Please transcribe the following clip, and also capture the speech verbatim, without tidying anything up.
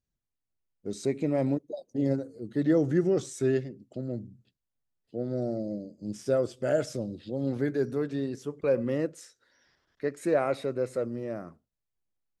Eu sei que não é muito assim. Eu queria ouvir você como, como um salesperson, como um vendedor de suplementos. O que é que você acha dessa minha